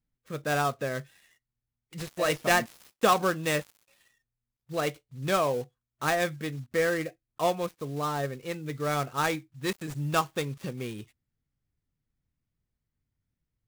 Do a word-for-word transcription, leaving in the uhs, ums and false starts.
put that out there. Just, like, that stubbornness. Like, no, I have been buried almost alive and in the ground. I, this is nothing to me.